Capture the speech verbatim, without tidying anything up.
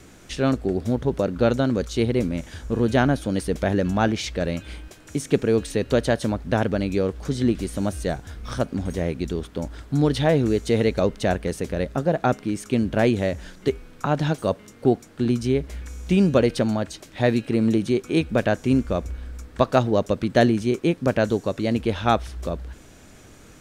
मिश्रण को होठों पर, गर्दन व चेहरे में रोजाना सोने से पहले मालिश करें। इसके प्रयोग से त्वचा चमकदार बनेगी और खुजली की समस्या ख़त्म हो जाएगी। दोस्तों, मुरझाए हुए चेहरे का उपचार कैसे करें? अगर आपकी स्किन ड्राई है तो आधा कप कोक लीजिए, तीन बड़े चम्मच हैवी क्रीम लीजिए, एक बटा तीन कप पका हुआ पपीता लीजिए, एक बटा दो कप यानी कि हाफ कप